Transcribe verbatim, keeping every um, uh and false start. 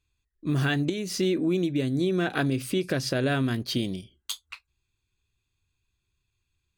Mhandisi Winnie Byanyima amefika salama nchini.